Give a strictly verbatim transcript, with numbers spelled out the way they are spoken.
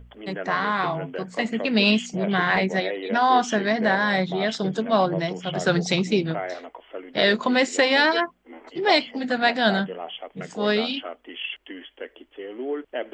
E tal, Minimamente todos sem sentimentos e kapcsolatosan demais. esetükben Aí eu fiquei, nossa, é elérhetőséggel a verdade. E eu sou muito másképp nem mole, né? Sou uma pessoa muito hatóságokkal sensível. munkájának a E aí eu comecei felügyelésére a comer comida vegana. tárgyalását, E foi megoldását is tűzte ki célul.